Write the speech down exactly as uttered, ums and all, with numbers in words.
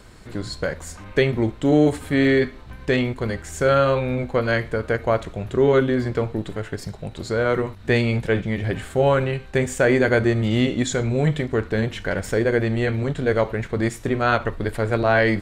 Aqui os specs. Tem Bluetooth, tem conexão, conecta até quatro controles, então o Bluetooth acho que é cinco ponto zero. Tem entradinha de headphone, tem saída H D M I, isso é muito importante, cara. A saída H D M I é muito legal pra gente poder streamar, pra poder fazer live.